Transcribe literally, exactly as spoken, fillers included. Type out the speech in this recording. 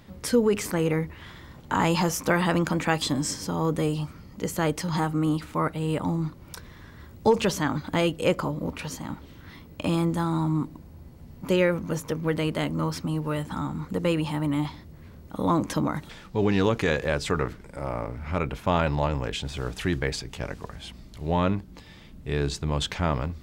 Two weeks later, I have started having contractions, so they decided to have me for a um, ultrasound, a echo ultrasound. And um, there was the, where they diagnosed me with um, the baby having a, a lung tumor. Well, when you look at, at sort of uh, how to define lung lesions, there are three basic categories. One is the most common,